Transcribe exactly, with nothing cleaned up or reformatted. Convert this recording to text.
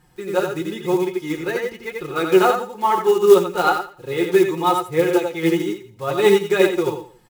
ದಿಲ್ಲಿಗೆ ಹೋಗ್ಲಿಕ್ಕೆ rail ticket ರಗಡ book ಮಾಡಬಹುದು ಅಂತ ರೈಲ್ವೆ ಗುಮಾಸ್ತ ಹೇಳ್ದ ಕೇಳಿ ಬಲೆ ಹಿಗ್ಗಾಯ್ತು.